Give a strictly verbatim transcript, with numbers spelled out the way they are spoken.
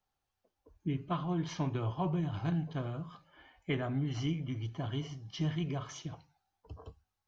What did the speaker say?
Les paroles sont de Robert Hunter et la musique du guitariste Jerry Garcia.